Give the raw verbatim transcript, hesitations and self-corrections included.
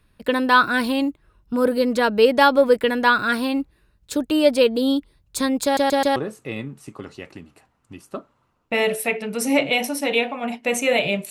विकिणंदा आहिनि, मुर्गियुनि जा बेदा बि विकिणंदा आहिनि, छुटीअ जे ॾींहुं छंछर en psicología clínica. ¿Listo? Perfecto, entonces eso sería como una especie de